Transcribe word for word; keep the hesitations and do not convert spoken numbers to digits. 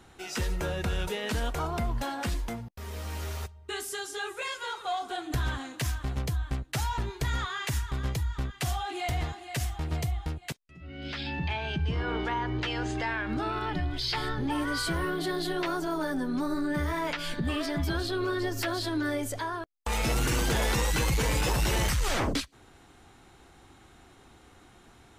现在特别的好看。This is the rhythm of the night, of the night, oh yeah. A new rap, new star， 魔动上你的笑容像是我昨晚的梦来，你想做什么就做什么 ，It's all。